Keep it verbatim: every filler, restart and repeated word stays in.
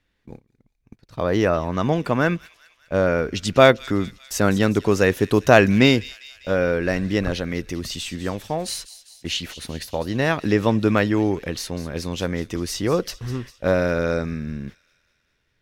bon, on peut travailler en amont quand même. Euh, je dis pas que c'est un lien de cause à effet total, mais euh, la N B A n'a jamais été aussi suivie en France. Les chiffres sont extraordinaires. Les ventes de maillots, elles sont, elles ont jamais été aussi hautes. Mmh. Euh,